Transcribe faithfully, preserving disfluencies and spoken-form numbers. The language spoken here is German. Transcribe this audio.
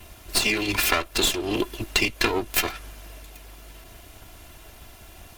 Beziehung Vater-Sohn und Täter-Opfer.